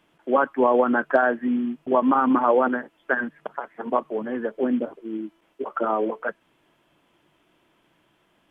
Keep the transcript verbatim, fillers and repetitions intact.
watu hawana kazi, wamama hawana nafasi ambapo wanaweza kwenda waka, waka